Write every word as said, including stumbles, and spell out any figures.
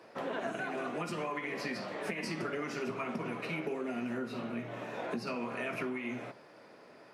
You know, once in a while we get these fancy producers that want to put a keyboard on there or something. And so after we